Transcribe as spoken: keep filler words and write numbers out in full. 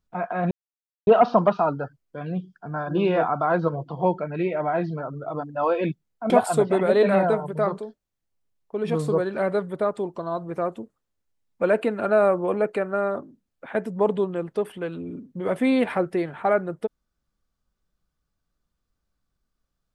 أ- انا ليه اصلا بسعى لده؟ فاهمني؟ انا بالظبط. ليه ابقى عايز ابقى متفوق؟ انا ليه ابقى عايز م- ابقى من الاوائل؟ أم لا، شخص انا في بيبقى حاجات ليه الاهداف تانية. بالظبط. بتاعته، كل شخص بيبقى ليه بالظبط. الاهداف بتاعته والقناعات بتاعته. ولكن انا بقول لك ان انا حته برضو ان الطفل ال... بيبقى فيه حالتين، حاله ان الطفل